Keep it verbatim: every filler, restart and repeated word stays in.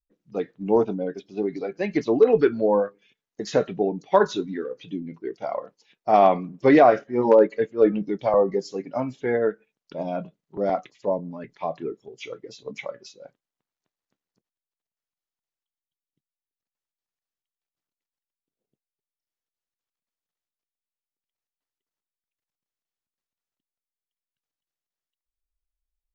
like North America specifically, because I think it's a little bit more acceptable in parts of Europe to do nuclear power. Um, but yeah, I feel like I feel like nuclear power gets like an unfair bad rap from like popular culture, I guess is what I'm trying to say.